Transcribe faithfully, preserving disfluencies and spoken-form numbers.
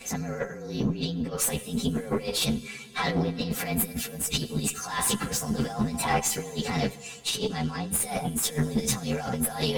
some early reading books like Think and Grow Rich and How to Win New Friends and Influence People. These classic personal development texts really kind of shaped my mindset, and certainly the Tony Robbins audio